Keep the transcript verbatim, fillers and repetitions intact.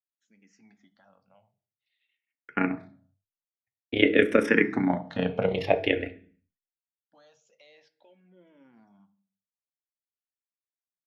significados, ¿no? Claro. ¿Y esta serie como qué premisa tiene? Pues es como